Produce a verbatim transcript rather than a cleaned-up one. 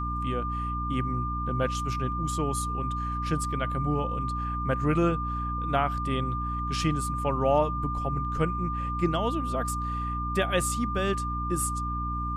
wir eben ein Match zwischen den Usos und Shinsuke Nakamura und Matt Riddle nach den Geschehnissen von Raw bekommen könnten. Genauso, wie du sagst, der I C-Belt ist